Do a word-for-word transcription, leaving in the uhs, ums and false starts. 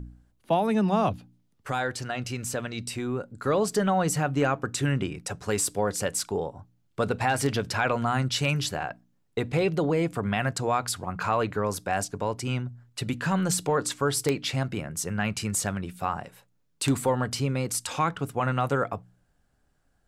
falling in love. Prior to nineteen seventy-two, girls didn't always have the opportunity to play sports at school. But the passage of Title nine changed that. It paved the way for Manitowoc's Roncalli girls basketball team to become the sport's first state champions in nineteen seventy-five. Two former teammates talked with one another about